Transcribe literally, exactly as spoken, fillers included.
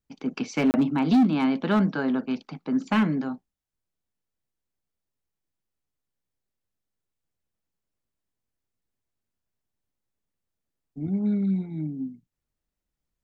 este, que sea la misma línea de pronto de lo que estés pensando. Mm.